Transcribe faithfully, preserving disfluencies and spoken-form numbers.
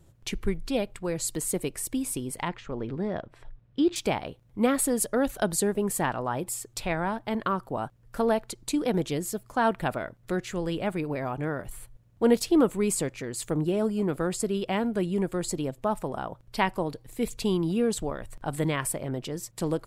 to predict where specific species actually live. Each day, NASA's Earth-observing satellites, Terra and Aqua, collect two images of cloud cover virtually everywhere on Earth. When a team of researchers from Yale University and the University of Buffalo tackled fifteen years' worth of the NASA images to look